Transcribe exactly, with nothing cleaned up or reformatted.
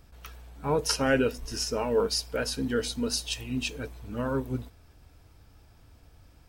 Outside of these hours passengers must change at Norwood.